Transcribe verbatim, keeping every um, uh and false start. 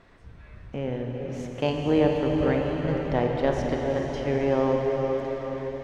is ganglia for brain, digestive material,